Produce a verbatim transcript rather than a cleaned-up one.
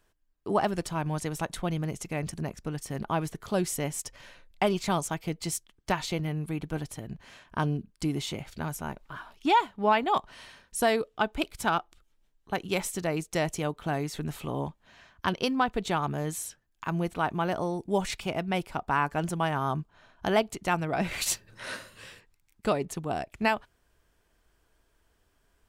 whatever the time was, it was like twenty minutes to go into the next bulletin. I was the closest, any chance I could just dash in and read a bulletin and do the shift. And I was like, oh, yeah, why not? So I picked up like yesterday's dirty old clothes from the floor, and in my pyjamas and with like my little wash kit and makeup bag under my arm, I legged it down the road, got into work. Now,